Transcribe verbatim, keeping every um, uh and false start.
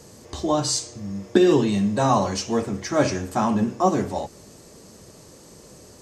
plus billion dollars worth of treasure found in other vaults.